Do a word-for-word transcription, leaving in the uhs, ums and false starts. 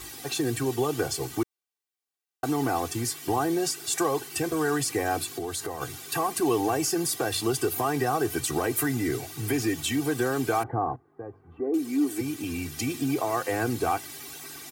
Action into a blood vessel with abnormalities, blindness, stroke, temporary scabs, or scarring. Talk to a licensed specialist to find out if it's right for you. Visit Juvederm dot com. That's J U V E D E R M dot com.